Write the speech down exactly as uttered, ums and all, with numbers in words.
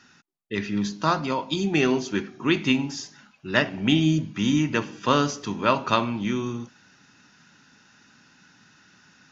If you start your emails with greetings, let me be the first to welcome you.